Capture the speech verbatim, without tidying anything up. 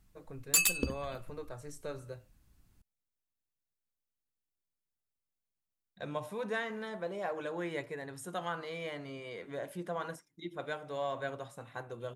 كونتيننتال اللي هو الفندق بتاع سي ستارز ده. المفروض يعني انها يبقى ليها اولويه كده يعني، بس طبعا ايه يعني، بيبقى في طبعا ناس كتير فبياخدوا اه بياخدوا احسن حد وبياخدوا